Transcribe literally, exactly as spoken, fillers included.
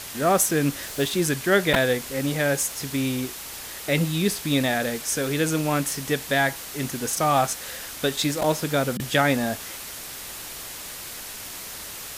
Dawson, but she's a drug addict, and he has to be, and he used to be an addict, so he doesn't want to dip back into the sauce, but she's also got a vagina.